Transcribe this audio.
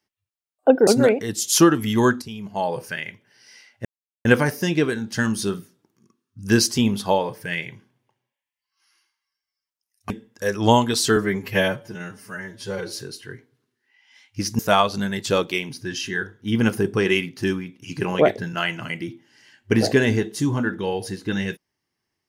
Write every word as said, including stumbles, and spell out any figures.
Agree. It's, not, it's sort of your team Hall of Fame. And, and if I think of it in terms of this team's Hall of Fame, at longest serving captain in franchise history, he's in one thousand N H L games this year. Even if they played eighty-two, he, he could only right. get to nine ninety. But he's right. going to hit two hundred goals. He's going to hit